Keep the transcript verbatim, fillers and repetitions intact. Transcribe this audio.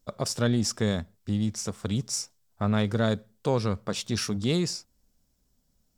австралийская певица Фриц. Она играет тоже почти шугейз.